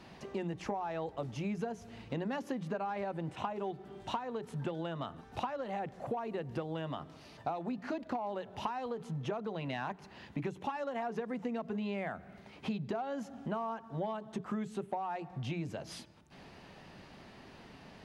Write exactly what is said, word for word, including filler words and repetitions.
in the trial of Jesus in a message that I have entitled Pilate's Dilemma. Pilate had quite a dilemma. Uh, we could call it Pilate's juggling act because Pilate has everything up in the air. He does not want to crucify Jesus.